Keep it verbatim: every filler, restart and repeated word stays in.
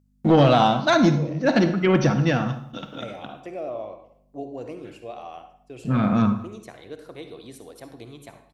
过啦，那你对，那你不给我讲讲？哎呀，这个我我跟你说啊，就嗯是我嗯跟你讲一个特别有意思，我先不给你讲